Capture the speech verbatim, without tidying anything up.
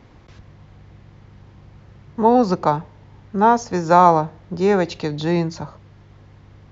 музыка нас связала девочки в джинсах